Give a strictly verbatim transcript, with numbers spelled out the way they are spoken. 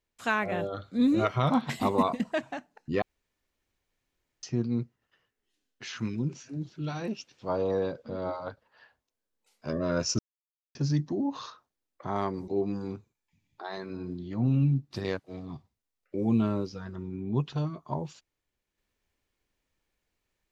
Frage. Äh, mhm. Aha, aber ja, ein bisschen schmunzeln vielleicht, weil äh, äh, es ist ein Fantasy-Buch ähm, um einen Jungen, der ohne seine Mutter auf